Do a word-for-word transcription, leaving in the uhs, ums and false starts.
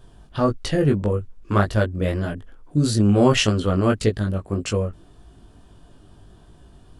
How terrible, muttered Bernard, whose emotions were not yet under control.